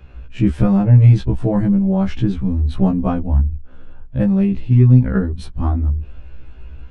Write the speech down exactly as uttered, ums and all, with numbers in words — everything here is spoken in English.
She fell on her knees before him and washed his wounds one by one, and laid healing herbs upon them.